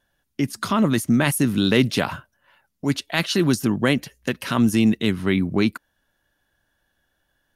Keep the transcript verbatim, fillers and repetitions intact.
it's kind of this massive ledger, which actually was the rent that comes in every week.